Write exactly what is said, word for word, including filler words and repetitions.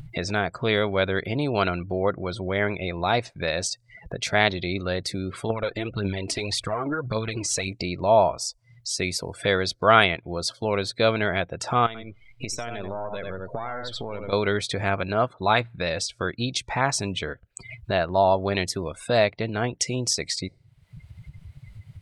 It's not clear whether anyone on board was wearing a life vest. The tragedy led to Florida implementing stronger boating safety laws. Cecil Ferris Bryant was Florida's governor at the time. He signed a law that requires Florida boaters to have enough life vests for each passenger. That law went into effect in nineteen sixty.